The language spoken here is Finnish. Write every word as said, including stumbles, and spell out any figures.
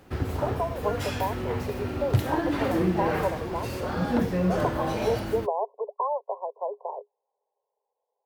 Your loss without the high price tag.